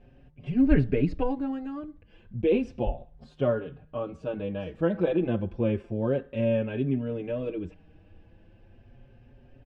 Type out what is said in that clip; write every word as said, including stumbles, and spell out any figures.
You know there's baseball going on? Baseball started on Sunday night. Frankly, I didn't have a play for it, and I didn't even really know that it was